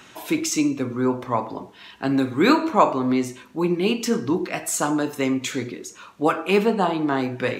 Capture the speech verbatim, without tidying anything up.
fixing the real problem. And the real problem is we need to look at some of them triggers, whatever they may be.